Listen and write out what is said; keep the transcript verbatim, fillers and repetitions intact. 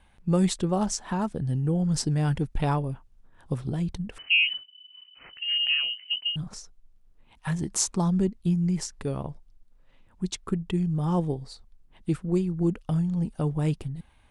Most of us have an enormous amount of power, of latent us, as it slumbered in this girl, which could do marvels if we would only awaken it.